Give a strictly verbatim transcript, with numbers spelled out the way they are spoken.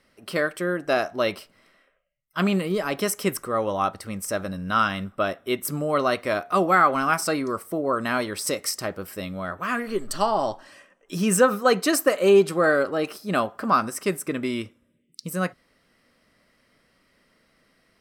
character that, like, I mean, yeah, I guess kids grow a lot between seven and nine, but it's more like a, oh, wow, when I last saw you were four, now you're six type of thing where, wow, you're getting tall. He's of, like, just the age where, like, you know, come on, this kid's going to be, he's in, like,